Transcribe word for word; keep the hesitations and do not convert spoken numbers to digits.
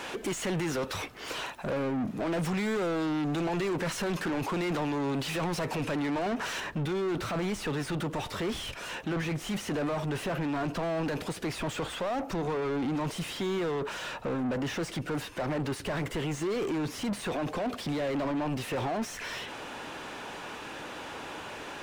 et celle des autres. Euh, on a voulu euh, demander aux personnes que l'on connaît dans nos différents accompagnements de travailler sur des autoportraits. L'objectif, c'est d'abord de faire une, un temps d'introspection sur soi pour euh, identifier euh, euh, bah, des choses qui peuvent permettre de se caractériser et aussi de se rendre compte qu'il y a énormément de différences.